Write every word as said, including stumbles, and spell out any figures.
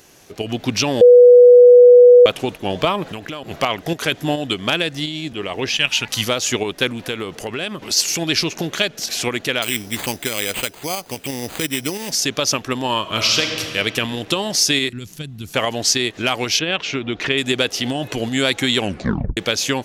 Pour beaucoup de gens, on pas trop de quoi on parle. Donc là, on parle concrètement de maladies, de la recherche qui va sur tel ou tel problème. Ce sont des choses concrètes sur lesquelles arrive Vivre ton cœur. Et à chaque fois, quand on fait des dons, c'est pas simplement un chèque avec un montant, c'est le fait de faire avancer la recherche, de créer des bâtiments pour mieux accueillir les patients